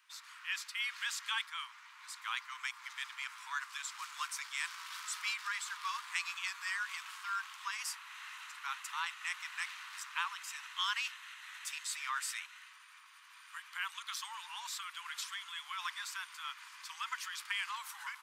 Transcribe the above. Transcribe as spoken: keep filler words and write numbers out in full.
is Team Miss Geico. Is Geico making a bid to be a part of this one once again? Speed Racer boat hanging in there in third place. It's about tied neck and neck with Alex and Ani, Team C R C. Pat Lucas Oil also doing extremely well. I guess that uh, telemetry is paying off for him.